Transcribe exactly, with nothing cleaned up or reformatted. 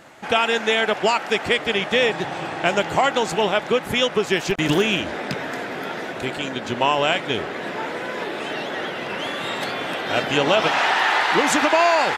Got in there to block the kick, and he did. And the Cardinals will have good field position. Lee kicking to Jamal Agnew. At the eleven. Losing the ball.